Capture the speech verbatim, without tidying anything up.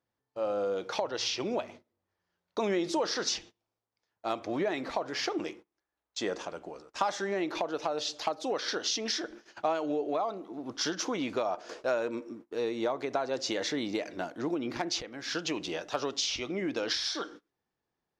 呃，靠着行为，更愿意做事情，啊、呃，不愿意靠着圣灵结他的果子。他是愿意靠着他的他做事行事啊、呃。我我要指出一个，呃呃，也要给大家解释一点的。如果你看前面十九节，他说情欲的事